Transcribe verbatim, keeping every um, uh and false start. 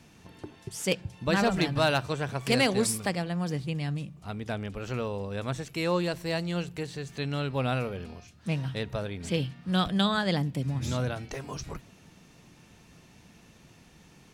Sí. Vais a flipar las cosas que hacía. Que me gusta hombre. Que hablemos de cine a mí. A mí también, por eso lo. Además es que hoy hace años que se estrenó el. Bueno, ahora lo veremos. Venga. El Padrino. Sí, no, no adelantemos. No adelantemos porque.